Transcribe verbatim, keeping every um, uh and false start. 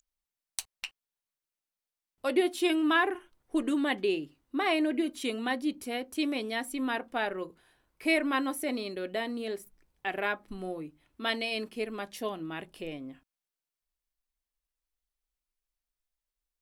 Odiochieng' mar Huduma Day. Ma en odiochieng' ma ji te time nyasi mar paro ker manosenindo Daniel Arap Moi, mane en ker machon mar Kenya.